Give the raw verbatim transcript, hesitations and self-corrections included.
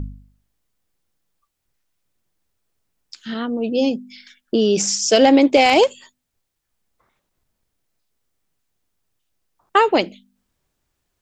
Ah, muy bien. ¿Y solamente a él? Ah, bueno.